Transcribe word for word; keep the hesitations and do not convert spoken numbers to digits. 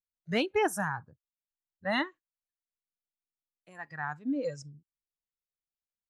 bem pesada, né. Era grave mesmo.